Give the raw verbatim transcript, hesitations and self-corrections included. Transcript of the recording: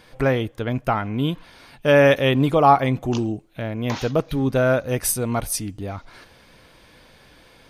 Plate venti anni, e, e Nicolas Nkoulou, eh, niente battute, ex Marsiglia.